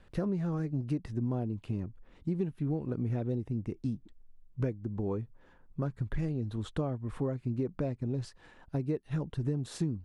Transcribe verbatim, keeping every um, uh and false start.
Tell me how I can get to the mining camp, even if you won't let me have anything to eat," begged the boy. "My companions will starve before I can get back unless I get help to them soon."